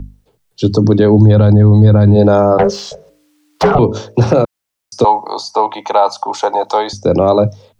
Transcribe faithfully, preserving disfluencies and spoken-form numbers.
že to bude umieranie, umieranie na, na stov, stovky krát skúšanie to isté, no ale